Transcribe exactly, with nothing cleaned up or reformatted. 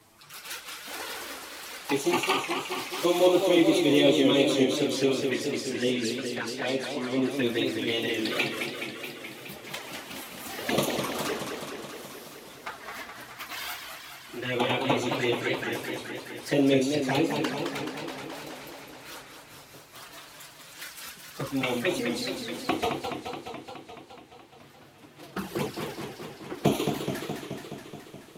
From one of the previous videos you might have seen some silver bits of these cascades. We're running through these again in a minute. Now we have basically ten minutes to tank. Couple more fittings.